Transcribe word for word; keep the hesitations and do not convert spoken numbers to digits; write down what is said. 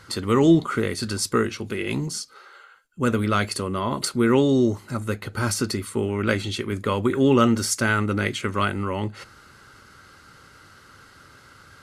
We're all created as spiritual beings, whether we like it or not. We all have the capacity for relationship with God. We all understand the nature of right and wrong.